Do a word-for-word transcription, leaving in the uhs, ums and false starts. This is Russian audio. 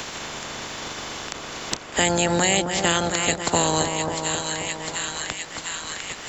аниме тянки колы